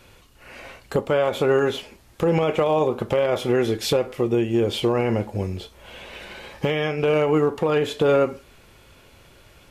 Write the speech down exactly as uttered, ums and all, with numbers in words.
capacitors, pretty much all the capacitors except for the uh, ceramic ones. And uh, we replaced uh,